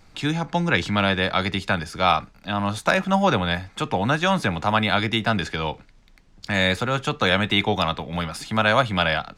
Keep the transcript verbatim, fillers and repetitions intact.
きゅうひゃっぽんぐらいヒマラヤで上げてきたんですが、あの、スタイフの方でもね、ちょっと同じ音声もたまに上げていたんですけど、えー、それをちょっとやめていこうかなと思います。ヒマラヤはヒマラヤ。